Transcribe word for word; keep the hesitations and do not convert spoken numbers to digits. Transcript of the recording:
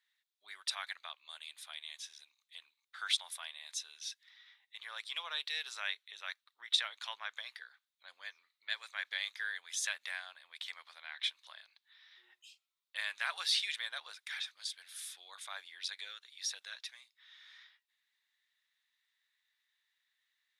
we were talking about money and finances and, and personal finances. And you're like, you know what I did is I is I reached out and called my banker. And I went and met with my banker, and we sat down and we came up with an action plan. And that was huge, man. That was, gosh, it must have been four or five years ago that you said that to me.